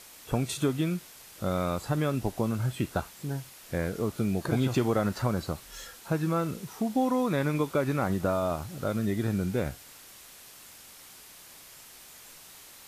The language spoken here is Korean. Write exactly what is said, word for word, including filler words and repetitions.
정치적인 어, 사면 복권은 할 수 있다. 네. 예, 어떤 뭐 그렇죠. 공익 제보라는 차원에서. 하지만 후보로 내는 것까지는 아니다라는 얘기를 했는데